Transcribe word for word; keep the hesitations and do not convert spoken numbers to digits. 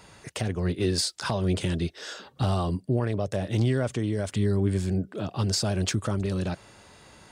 category is Halloween candy. Um, warning about that. And year after year after year, we've even uh, on the site on true crime daily dot com